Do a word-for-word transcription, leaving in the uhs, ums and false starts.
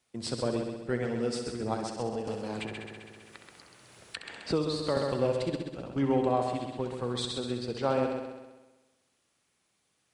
And somebody bring in a list that relies only on magic. So start on the left. He, uh, we rolled off. He deployed first. So there's a giant